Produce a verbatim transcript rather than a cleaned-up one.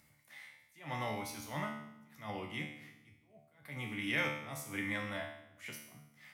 Тема нового сезона – технологии и то, как они влияют на современное общество.